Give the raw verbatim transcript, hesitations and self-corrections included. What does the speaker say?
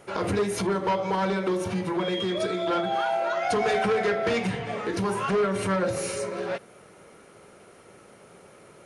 A place where Bob Marley and those people, when they came to England to make reggae big, it was there first.